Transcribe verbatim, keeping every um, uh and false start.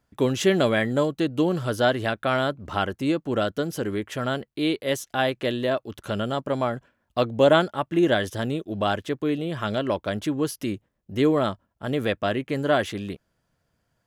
एकुणशे णव्याण्णव ते दोन हजार ह्या काळांत भारतीय पुरातन सर्वेक्षणान ए.एस.आय. केल्ल्या उत्खनना प्रमाण अकबरान आपली राजधानी उबारचे पयलीं हांगा लोकांची वस्ती, देवळां आनी वेपारी केंद्रां आशिल्लीं.